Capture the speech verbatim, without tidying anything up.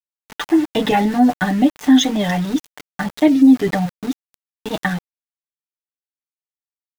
trouve également un médecin généraliste, un cabinet de dentiste et un